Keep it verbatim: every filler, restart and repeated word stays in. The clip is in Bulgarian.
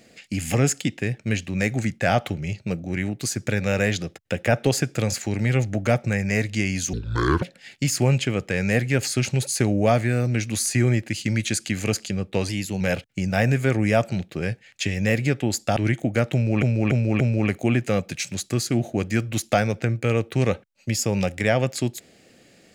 И връзките между неговите атоми на горивото се пренареждат. Така то се трансформира в богат на енергия изомер и слънчевата енергия всъщност се улавя между силните химически връзки на този изомер. И най-невероятното е, че енергията остава дори когато моле, моле, моле, молекулите на течността се охладят до стайна температура. В смисъл, нагряват се от